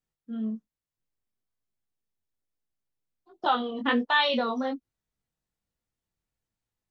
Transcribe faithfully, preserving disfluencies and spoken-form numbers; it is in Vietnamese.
Ừ. Còn hành tây đồ không em?